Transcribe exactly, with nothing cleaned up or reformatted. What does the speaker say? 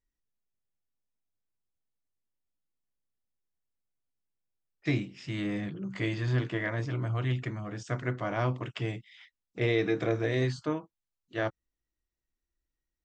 Sí, sí, eh, lo que dices, el que gana es el mejor y el que mejor está preparado, porque eh, detrás de esto ya